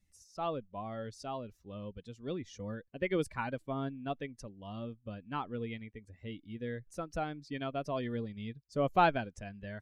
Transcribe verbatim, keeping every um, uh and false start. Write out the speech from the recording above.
solid bars, solid flow, but just really short. I think it was kind of fun. Nothing to love, but not really anything to hate either. Sometimes, you know, that's all you really need. So a five out of ten there.